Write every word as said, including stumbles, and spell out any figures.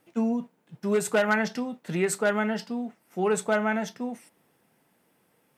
to to square minus two, three square minus two, four square minus two,